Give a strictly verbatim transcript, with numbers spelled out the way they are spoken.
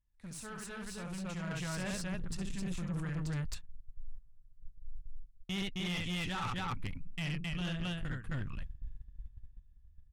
Conservative Southern judge said the petition for the writ. It is shocking and blood-curdling.